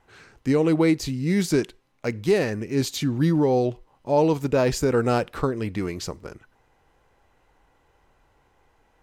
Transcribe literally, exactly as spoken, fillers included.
The only way to use it again is to re-roll all of the dice that are not currently doing something.